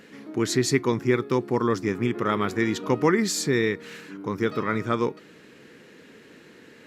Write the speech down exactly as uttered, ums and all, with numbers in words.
pues ese concierto por los diez mil programas de Discópolis, eh, concierto organizado